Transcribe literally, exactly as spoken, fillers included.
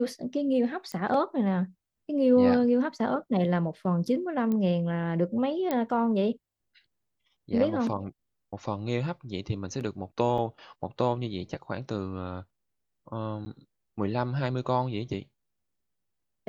cái nghêu hấp xả ớt này nè. Cái nghêu Dạ, nghêu hấp xả ớt này là một phần chín mươi lăm ngàn là được mấy ờ, con vậy? Em dạ biết một không? phần một phần nghêu hấp vậy thì mình sẽ được một tô, một tô như vậy chắc khoảng từ ờ, ờ, mười lăm hai mươi con vậy chị.